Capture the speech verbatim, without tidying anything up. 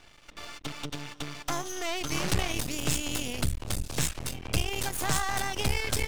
Oh maybe maybe 이건 사랑일지